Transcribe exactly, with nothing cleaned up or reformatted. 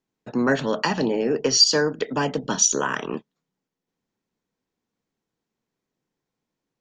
Myrtle Avenue is served by the bus line.